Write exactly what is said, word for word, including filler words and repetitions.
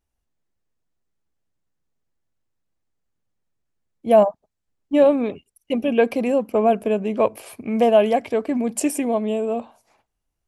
Ya, yo mm, siempre lo he querido probar, pero digo, pf, me daría creo que muchísimo miedo.